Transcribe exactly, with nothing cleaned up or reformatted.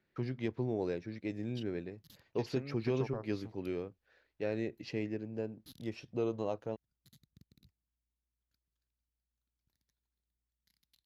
Çocuk yapılmamalı yani. Çocuk edinilmemeli. Yoksa Kesinlikle çocuğa da çok çok haklısın. yazık oluyor. Yani şeylerinden, yaşıtlarından, akran